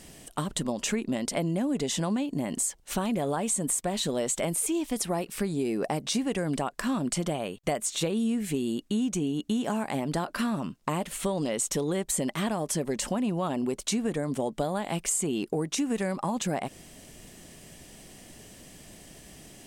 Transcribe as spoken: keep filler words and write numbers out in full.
optimal treatment, and no additional maintenance. Find a licensed specialist and see if it's right for you at Juvederm dot com today. That's J U V E D E R M dot com. Add fullness to lips in adults over twenty-one with Juvederm Volbella X C or Juvederm Ultra X C.